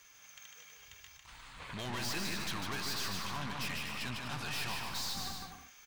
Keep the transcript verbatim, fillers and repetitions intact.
more resilient to risks from climate change and other shocks.